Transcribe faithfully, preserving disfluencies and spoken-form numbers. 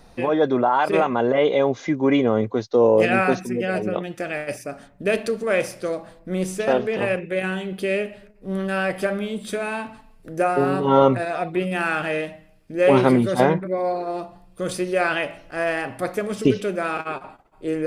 voglio adularla, Sì. ma lei è un figurino in questo, in questo Grazie, grazie, non mi modello. interessa. Detto questo, mi Certo. servirebbe anche una camicia da Una, eh, abbinare. una Lei che cosa camicia, mi eh? può consigliare? Eh, partiamo Sì. subito da il